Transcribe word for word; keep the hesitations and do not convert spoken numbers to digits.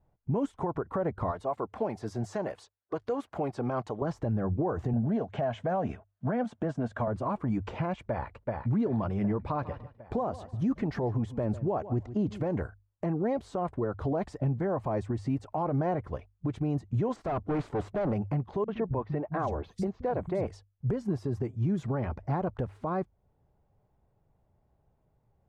Most corporate credit cards offer points as incentives, but those points amount to less than their worth in real cash value. Rams business cards offer you cash back, back, real money in your pocket. Plus, you control who spends what with each vendor. And Rams software collects and verifies receipts automatically, which means you'll stop wasteful spending and close your books in hours instead of days. Businesses that use Ramp add up to five